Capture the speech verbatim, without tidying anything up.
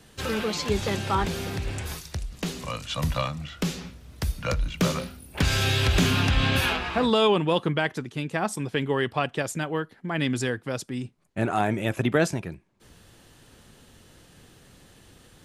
Wanna go see a dead body? Well, sometimes dead is better. Hello and welcome back to the Kingcast on the Fangoria Podcast Network. My name is Eric Vespi. And I'm Anthony Bresnikan.